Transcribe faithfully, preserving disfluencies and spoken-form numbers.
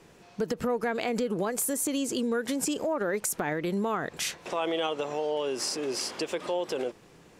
But the program ended once the city's emergency order expired in March. Climbing out of the hole is, is difficult, and